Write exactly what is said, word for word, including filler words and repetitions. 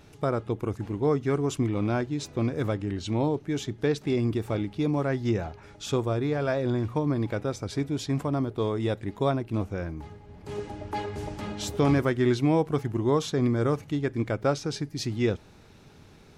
παρά το πρωθυπουργό Γιώργος Μιλονάκης τον Ευαγγελισμό, ο οποίος υπέστη εγκεφαλική αιμορραγία, σοβαρή αλλά ελεγχόμενη κατάστασή του σύμφωνα με το ιατρικό ανακοινωθέν. Στον Ευαγγελισμό ο πρωθυπουργός ενημερώθηκε για την κατάσταση της υγείας.